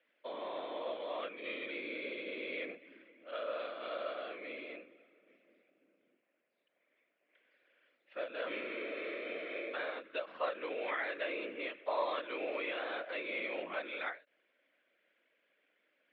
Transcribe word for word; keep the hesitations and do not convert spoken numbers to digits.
آمين آمين. فلما دخلوا عليه قالوا يا أيها العزيز